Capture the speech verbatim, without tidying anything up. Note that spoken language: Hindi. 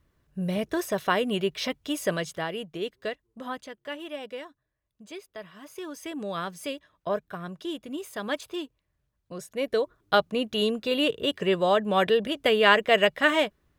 मैं तो सफाई निरीक्षक की समझदारी देखकर भौंचक्का ही रह गया, जिस तरह से उसे मुआवज़े और काम की इतनी समझ थी। उसने तो अपनी टीम के लिए एक रिवॉर्ड मॉडल भी तैयार कर रखा है।